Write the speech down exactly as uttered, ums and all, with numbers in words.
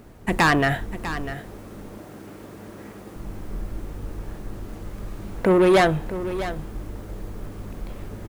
อาการนะอาการนะรู้หรือยังรู้หรือยัง